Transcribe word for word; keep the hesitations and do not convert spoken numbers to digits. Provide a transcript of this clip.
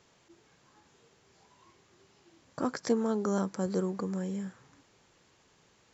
как ты могла подруга моя